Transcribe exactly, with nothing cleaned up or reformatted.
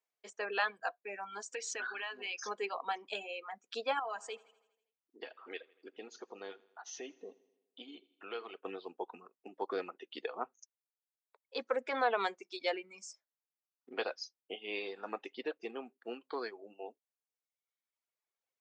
esté blanda, pero no estoy segura ah, de, ¿cómo te digo? Man, eh, mantequilla o aceite. Ya, mira, le tienes que poner aceite y luego le pones un poco, un poco de mantequilla, ¿va? ¿Y por qué no la mantequilla al inicio? Verás, eh, la mantequilla tiene un punto de humo